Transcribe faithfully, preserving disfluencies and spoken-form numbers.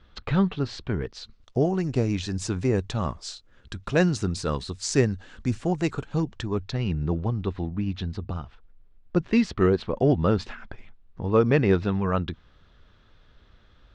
Countless spirits, all engaged in severe tasks to cleanse themselves of sin before they could hope to attain the wonderful regions above. But these spirits were almost happy, although many of them were under